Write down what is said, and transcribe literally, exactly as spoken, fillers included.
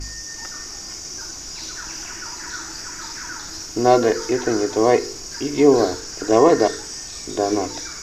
Надо, это не твои дела. Давай да донат.